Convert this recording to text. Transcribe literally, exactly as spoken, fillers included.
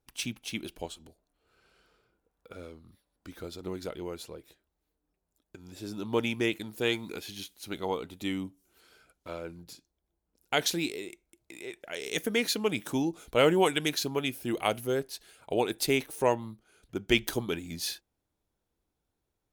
cheap, cheap as possible. Um, because I know exactly what it's like. And this isn't a money-making thing. This is just something I wanted to do. And actually, it, it, if it makes some money, cool. But I only wanted to make some money through adverts. I want to take from the big companies